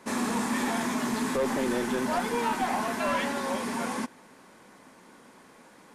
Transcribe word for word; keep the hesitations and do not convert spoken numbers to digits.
Propane engine.